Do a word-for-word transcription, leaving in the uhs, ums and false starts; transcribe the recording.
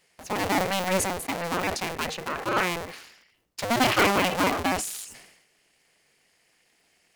It's one of the main reasons that we wanted to invite you back on, to really highlight what this